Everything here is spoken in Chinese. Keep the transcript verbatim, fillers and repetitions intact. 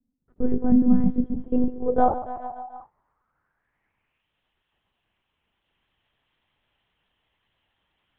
会关注还是挺幸福的。